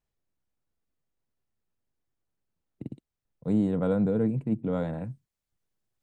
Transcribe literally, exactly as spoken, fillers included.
Oye, ¿y el Balón de Oro quién crees que lo va a ganar?